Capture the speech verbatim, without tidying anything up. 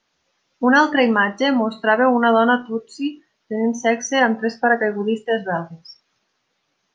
Una altra imatge mostrava una dona tutsi tenint sexe amb tres paracaigudistes belgues.